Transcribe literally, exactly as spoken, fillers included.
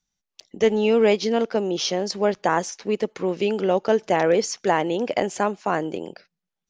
The new regional commissions were tasked with approving local tariffs, planning and some funding.